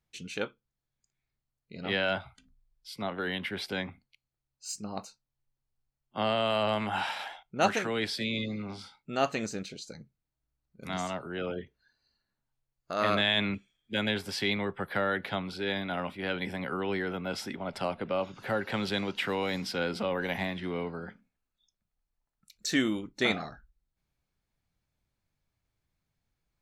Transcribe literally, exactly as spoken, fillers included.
relationship. You know? Yeah, it's not very interesting. It's not. Um, nothing. Troy scenes. Nothing's interesting. No, not really. Uh, and then, then there's the scene where Picard comes in. I don't know if you have anything earlier than this that you want to talk about. But Picard comes in with Troy and says, "Oh, we're going to hand you over to Danar." Uh,